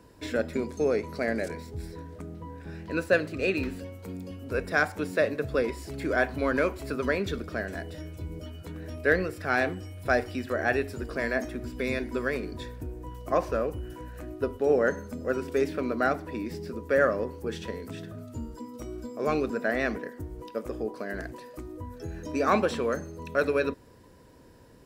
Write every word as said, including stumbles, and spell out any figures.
to employ clarinetists. In the seventeen eighties, the task was set into place to add more notes to the range of the clarinet. During this time, five keys were added to the clarinet to expand the range. Also, the bore, or the space from the mouthpiece to the barrel, was changed, along with the diameter of the whole clarinet. The embouchure, or the way the